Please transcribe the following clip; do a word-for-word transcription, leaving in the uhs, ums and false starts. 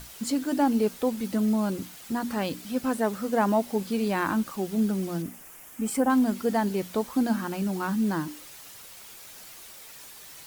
मोनसे गोदान लेपटप बिदोंमोन, नाथाय हेफाजाब होग्रा मावख'गिरिया आंखौ बुंदोंमोन बिसोर आंनो गोदान लेपटप होनो हानाय नङा होनना।